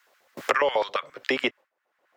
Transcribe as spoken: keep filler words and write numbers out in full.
Prolta digi